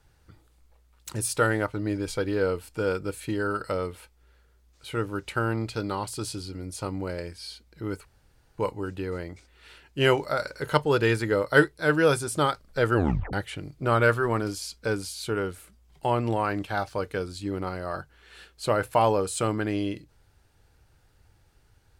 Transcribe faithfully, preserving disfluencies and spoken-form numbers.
it's stirring up in me this idea of the, the fear of sort of return to Gnosticism in some ways with what we're doing. You know, a, a couple of days ago, I, I realized it's not everyone action. Not everyone is as sort of online Catholic as you and I are. So I follow so many